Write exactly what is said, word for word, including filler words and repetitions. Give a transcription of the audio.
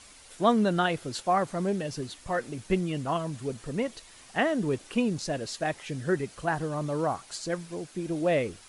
flung the knife as far from him as his partly pinioned arms would permit, and with keen satisfaction heard it clatter on the rocks several feet away.